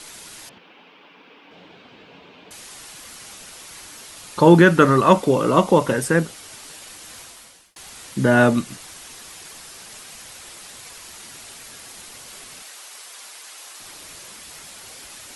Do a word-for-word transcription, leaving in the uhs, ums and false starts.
قوي جدا، الاقوى الاقوى كاسامي. ده